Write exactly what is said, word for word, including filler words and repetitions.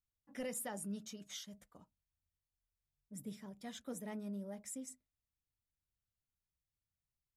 Sakre sa zničí všetko. Vzdychal ťažko zranený Lexis